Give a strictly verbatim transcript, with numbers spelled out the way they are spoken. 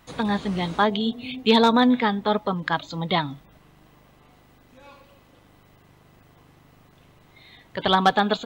setengah sembilan pagi di halaman kantor Pemkab Sumedang. Keterlambatan tersebut